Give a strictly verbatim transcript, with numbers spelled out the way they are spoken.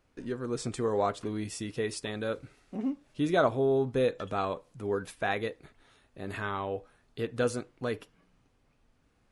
You ever listen to or watch Louis C K stand up? Mm-hmm. He's got a whole bit about the word faggot and how it doesn't, like,